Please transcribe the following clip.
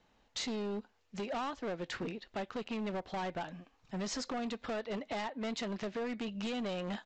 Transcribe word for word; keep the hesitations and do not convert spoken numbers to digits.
to the author of a tweet by clicking the reply button. And this is going to put an at mention at the very beginning